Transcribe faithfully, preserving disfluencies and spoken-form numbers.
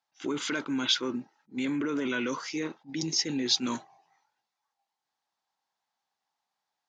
Fue francmasón, miembro de la logia Vincent Snow.